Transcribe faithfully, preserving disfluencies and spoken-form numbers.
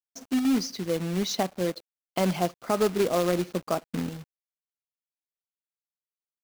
be used to their new shepherd and have probably already forgotten me.